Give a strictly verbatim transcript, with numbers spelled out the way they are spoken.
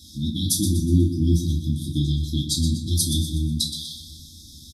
And that's what we're really grateful for those includes. And that's what I found